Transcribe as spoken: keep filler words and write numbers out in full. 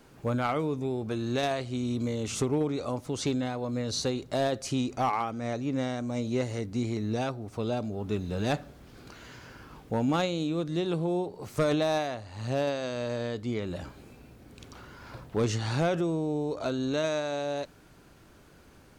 ونعوذ بالله من شرور أنفسنا ومن سيئات أعمالنا من يهده الله فلا مضل له ومن يضلله فلا هادي له واشهد أن لا